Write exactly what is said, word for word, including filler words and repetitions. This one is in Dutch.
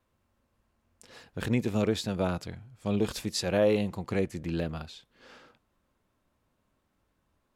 We genieten van rust en water, van luchtfietserijen en concrete dilemma's.